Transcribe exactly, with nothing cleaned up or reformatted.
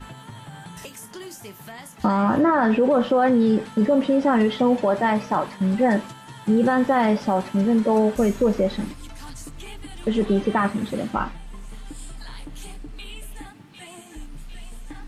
啊、呃，那如果说你你更偏向于生活在小城镇，你一般在小城镇都会做些什么？就是比起大城市的话。